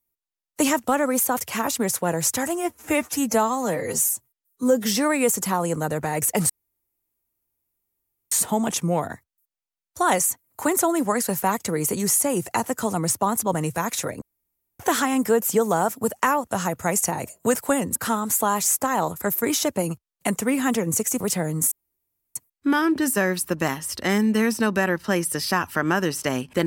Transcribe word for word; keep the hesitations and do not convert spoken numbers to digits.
They have buttery soft cashmere sweaters starting at fifty dollars. Luxurious Italian leather bags, and so much more. Plus, Quince only works with factories that use safe, ethical, and responsible manufacturing. The high-end goods you'll love without the high price tag with quince dot com slash style for free shipping and three hundred sixty returns. Mom deserves the best, and there's no better place to shop for Mother's Day than